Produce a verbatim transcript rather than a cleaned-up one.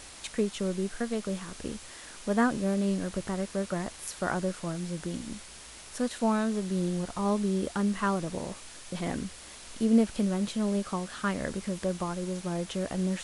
each creature would be perfectly happy, without yearning or pathetic regrets for other forms of being. Such forms of being would all be unpalatable to him, even if conventionally called higher because their body was larger and their